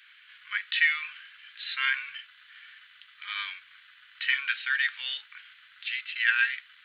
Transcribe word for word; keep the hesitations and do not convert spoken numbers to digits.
My two Sun um, ten to thirty volt G T I